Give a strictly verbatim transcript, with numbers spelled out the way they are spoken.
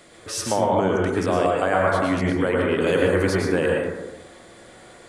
smart move because I, I am actually using it regularly every, every single day.